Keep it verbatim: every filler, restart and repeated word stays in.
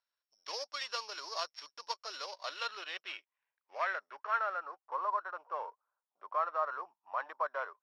దోపిడీ దొంగలు ఆ చుట్టుపక్కల్లో అల్లర్లు రేపి వాళ్ల దుకాణాలను కొల్లగొట్టడంతో దుకాణదారులు మండిపడ్డారు.